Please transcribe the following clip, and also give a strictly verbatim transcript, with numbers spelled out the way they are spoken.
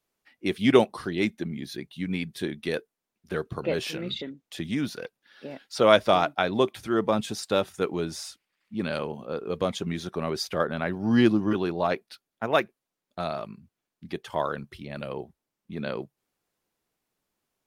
if you don't create the music, you need to get their permission, get permission. to use it. Yeah. So I thought, I looked through a bunch of stuff that was, you know, a, a bunch of music when I was starting, and I really, really liked, I like um, guitar and piano, you know,